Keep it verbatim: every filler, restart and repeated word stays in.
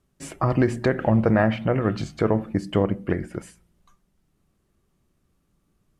These are listed on the National Register of Historic Places.